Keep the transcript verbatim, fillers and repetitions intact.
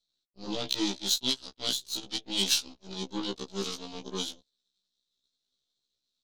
Многие из них относятся к беднейшим и наиболее подверженным угрозе.